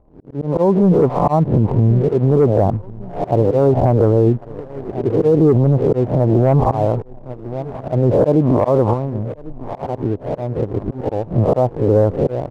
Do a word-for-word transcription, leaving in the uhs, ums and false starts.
The indulgence of Constantine admitted them, at a very tender age, to share the administration of the empire, and they studied the art of reigning at the expense of the people entrusted their care.